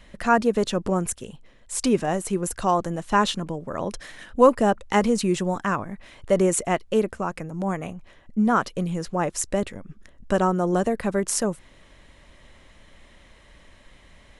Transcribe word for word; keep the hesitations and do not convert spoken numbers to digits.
Arkadievich Oblonsky, Steva as he was called in the fashionable world, woke up at his usual hour, that is, at eight o'clock in the morning, not in his wife's bedroom, but on the leather-covered sofa.